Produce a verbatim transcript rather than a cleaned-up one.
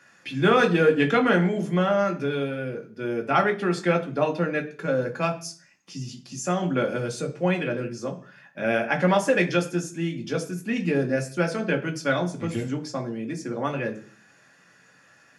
Puis là, il y, y a comme un mouvement de, de Director's Cut ou d'Alternate Cuts qui, qui semble euh, se poindre à l'horizon. Euh, à commencer avec Justice League. Justice League, euh, la situation est un peu différente. C'est pas okay. le studio qui s'en est mêlé, c'est vraiment le réalité.